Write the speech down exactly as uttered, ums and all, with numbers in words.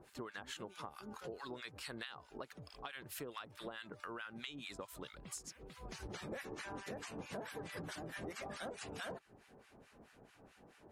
through a national park or along a canal. Like, I don't feel like the land around me is off limits.